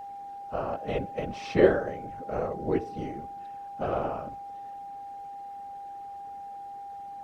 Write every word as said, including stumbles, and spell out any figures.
uh, and, and sharing uh, with you. Uh,